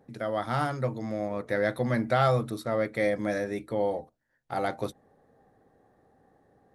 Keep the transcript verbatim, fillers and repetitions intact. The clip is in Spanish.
Trabajando, como te había comentado, tú sabes que me dedico a la costura.